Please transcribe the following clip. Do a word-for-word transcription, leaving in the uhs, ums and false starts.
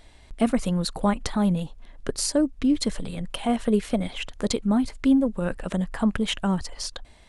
Everything was quite tiny, but so beautifully and carefully finished that it might have been the work of an accomplished artist.